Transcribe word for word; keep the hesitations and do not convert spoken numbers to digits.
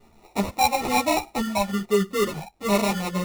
Estava basada en l'agricultura, la ramaderia.